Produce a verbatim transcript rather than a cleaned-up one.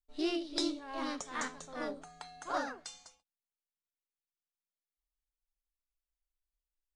Hee hee ha ha ho ho.